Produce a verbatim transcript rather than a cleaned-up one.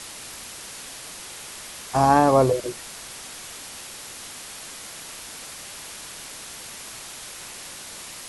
Ah, vale, vale.